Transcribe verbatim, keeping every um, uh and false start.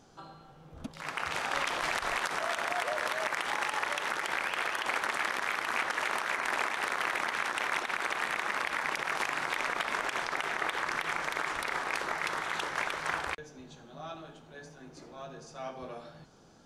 Predsjedniče Milanović, predstavnici Vlade, Sabora,